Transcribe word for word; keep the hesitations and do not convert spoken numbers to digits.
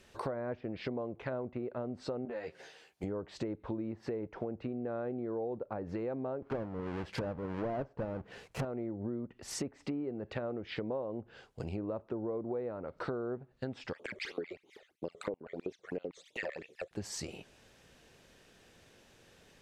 Crash in Chemung County on Sunday. New York State Police say twenty-nine-year-old Isaiah Montgomery was traveling west on County Route sixty in the town of Chemung when he left the roadway on a curve and struck a tree. Montgomery was pronounced dead at the scene.